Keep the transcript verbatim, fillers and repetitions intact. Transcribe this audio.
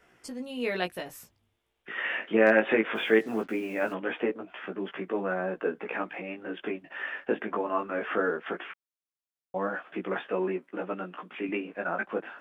to the new year like this? Yeah, I'd say frustrating would be an understatement for those people. Uh, the the campaign has been has been going on now for for more. People are still living in completely inadequate